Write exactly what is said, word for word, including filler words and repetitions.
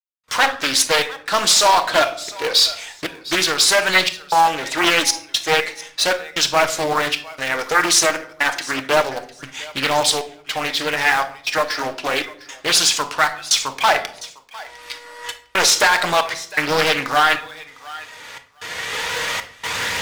practice they come saw cut like this. These are seven inches long, they're three eighths thick, seven inches by four inches, and they have a thirty-seven and a half degree bevel. You can also twenty-two and a half structural plate. This is for practice for pipe. I'm going to stack them up and go ahead and grind.